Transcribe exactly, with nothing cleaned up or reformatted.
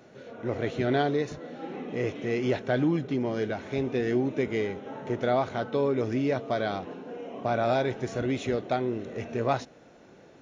los regionales este, y hasta el último de la gente de UTE que, que trabaja todos los días para, para dar este servicio tan este, básico.